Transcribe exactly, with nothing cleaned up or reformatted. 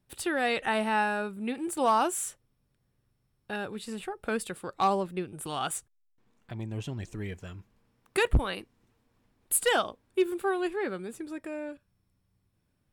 to right, I have Newton's Laws, uh, which is a short poster for all of Newton's Laws. I mean, there's only three of them. Good point. Still, even for only three of them, it seems like a